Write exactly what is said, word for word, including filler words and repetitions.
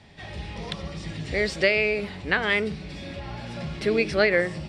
Here's day nine, two weeks later.